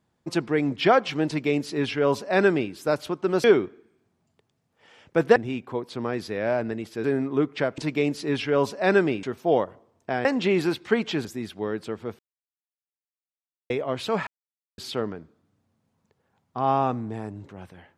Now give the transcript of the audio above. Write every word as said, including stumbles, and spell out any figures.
to bring judgment against Israel's enemies. That's what the Messiah do. But then he quotes from Isaiah, and then he says in Luke chapter against Israel's enemies, chapter four. And then Jesus preaches these words are fulfilled. They are so happy with this sermon. Amen, brother.